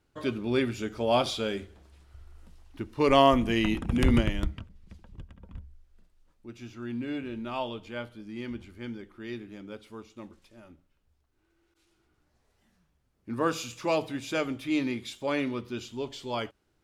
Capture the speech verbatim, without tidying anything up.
The believers of Colossae to put on the new man, which is renewed in knowledge after the image of him that created him. That's verse number ten. In verses twelve through seventeen, he explained what this looks like.